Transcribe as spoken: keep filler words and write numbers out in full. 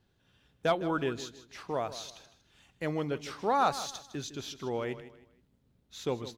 That word is trust. And when the trust is destroyed, so was